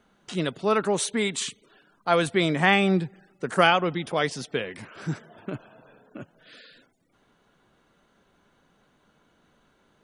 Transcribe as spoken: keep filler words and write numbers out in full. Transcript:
In a political speech, I was being hanged, the crowd would be twice as big.